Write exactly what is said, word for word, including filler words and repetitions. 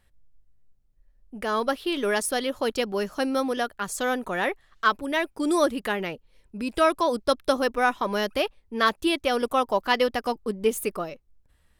গাঁওবাসীৰ ল'ৰা ছোৱালীৰ সৈতে বৈষম্যমূলক আচৰণ কৰাৰ আপোনাৰ কোনো অধিকাৰ নাই। বিতৰ্ক উত্তপ্ত হৈ পৰাৰ সময়তে নাতিয়ে তেওঁলোকৰ ককাদেউতাকক উদ্দেশ্যি কয়।